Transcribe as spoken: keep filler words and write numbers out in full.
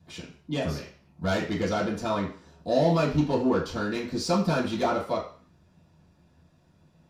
yes. for me, right? Because I've been telling all my people who are turning, because sometimes you got to fuck,